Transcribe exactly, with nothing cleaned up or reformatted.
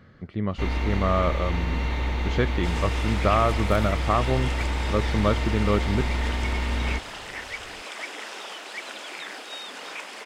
dem Klimaschutzthema ähm, beschäftigen. Was sind da so deine Erfahrungen, was zum Beispiel den Leuten mit